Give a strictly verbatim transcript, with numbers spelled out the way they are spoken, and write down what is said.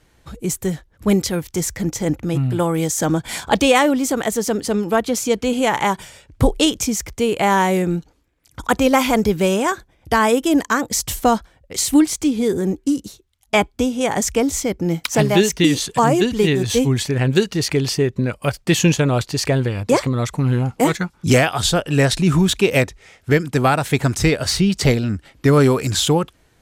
Is the winter of discontent made mm. glorious summer. Og det er jo ligesom, altså som, som Roger siger, det her er poetisk, det er, øhm, og det lader han det være. Der er ikke en angst for svulstigheden i, at det her er skelsættende. Så han, ved det, han ved det er svulstigt, han ved det er skelsættende, og det synes han også, det skal være. Det ja. skal man også kunne høre. Ja. Roger? Ja, og så lad os lige huske, at hvem det var, der fik ham til at sige talen, det var jo en sort